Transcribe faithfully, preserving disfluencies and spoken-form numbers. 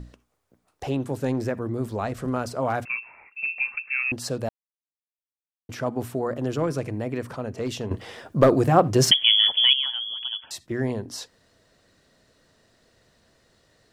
painful things that remove life from us. Oh, I have so that I'm in trouble for it. And there's always like a negative connotation. But without discipline, experience